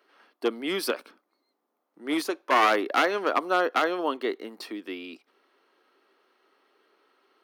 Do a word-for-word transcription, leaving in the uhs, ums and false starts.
The music. Music by... I don't, I'm not, I don't want to get into the...